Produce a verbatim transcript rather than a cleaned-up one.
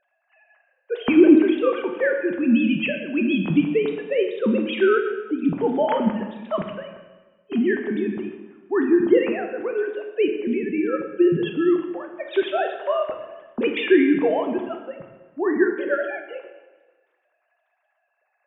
But humans are social characters. We need each other. We need to be face to face. So make sure that you belong to something in your community where you're getting out there, whether it's a faith community or a business group or an exercise club. Make sure you belong to something where you're interacting.